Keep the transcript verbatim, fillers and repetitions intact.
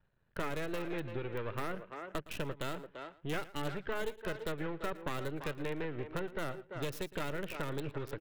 कार्यालय में दुर्व्यवहार, अक्षमता या आधिकारिक कर्तव्यों का पालन करने में विफलता जैसे कारण शामिल हो सकते हैं।